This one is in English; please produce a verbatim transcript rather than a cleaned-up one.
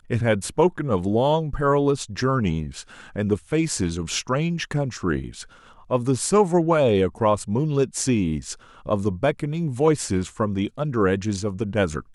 It had spoken of long perilous journeys and the faces of strange countries, of the silver way across moonlit seas, of the beckoning voices from the underedges of the desert.